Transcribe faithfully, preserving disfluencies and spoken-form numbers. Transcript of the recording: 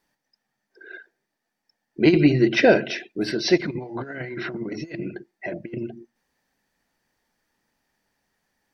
Maybe the church, with the sycamore growing from within, had been